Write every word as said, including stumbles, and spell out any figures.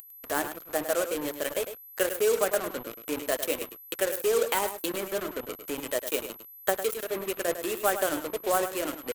దాని దాని తర్వాత ఏం చేస్తారంటే ఇక్కడ సేవ్ బటన్ ఉంటుంది, దీన్ని టచ్ చేయండి. ఇక్కడ సేవ్ యాజ్ ఇమేజ్ అని ఉంటుంది, దీన్ని టచ్ చేయండి. టచ్ చేసిన తర్వాత ఇక్కడ డిఫాల్ట్ అని ఉంటుంది, క్వాలిటీ అని ఉంటుంది.